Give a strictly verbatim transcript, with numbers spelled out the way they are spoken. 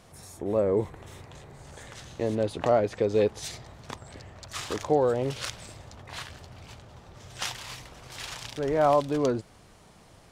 slow. And no surprise, because it's recording. But yeah, I'll do a